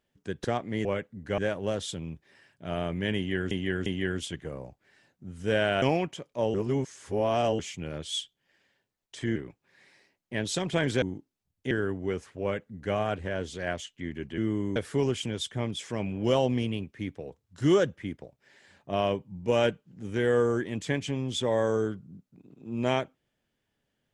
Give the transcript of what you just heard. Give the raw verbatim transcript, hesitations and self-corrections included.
that taught me what got that lesson uh, many years, years, years ago. That don't allow foolishness to. And sometimes that interfere with what God has asked you to do. That foolishness comes from well-meaning people, good people, uh, but their intentions are not